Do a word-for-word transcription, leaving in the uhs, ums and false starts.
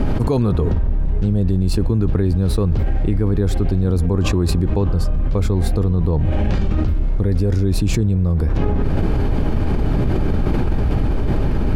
«В комнату!» Немедленно секунды произнес он и, говоря что-то неразборчиво себе под нос, пошел в сторону дома. «Продержись еще немного».